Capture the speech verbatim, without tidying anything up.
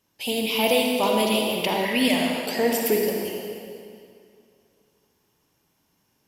Pain, headache, vomiting, and diarrhea occurred frequently.